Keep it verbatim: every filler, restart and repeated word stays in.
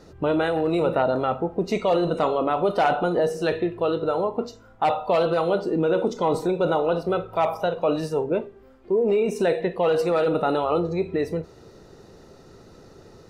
मैं मैं वो नहीं बता रहा, मैं आपको कुछ ही कॉलेज बताऊंगा, मैं आपको चार पांच ऐसे सिलेक्टेड कॉलेज बताऊंगा, कुछ आप कॉलेज बताऊंगा, मतलब कुछ काउंसलिंग बताऊंगा जिसमें काफ़ी सारे कॉलेजेस हो गए, तो नई सिलेक्टेड कॉलेज के बारे में बताने वाला हूँ जिनकी प्लेसमेंट